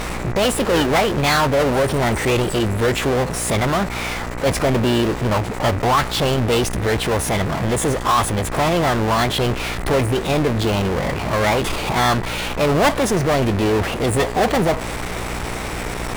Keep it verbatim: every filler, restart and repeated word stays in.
basically, right now they're working on creating a virtual cinema. It's going to be, you know, a blockchain-based virtual cinema, and this is awesome. It's planning on launching towards the end of January. All right, um, and what this is going to do is it opens up